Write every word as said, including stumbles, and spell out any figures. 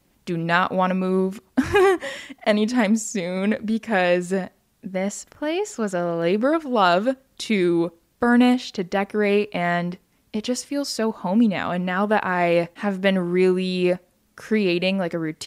do not want to move anytime soon because this place was a labor of love to furnish, to decorate, and it just feels so homey now. And now that I have been really creating like a routine